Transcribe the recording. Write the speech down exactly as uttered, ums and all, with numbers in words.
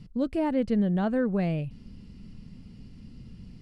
Look at it in another way.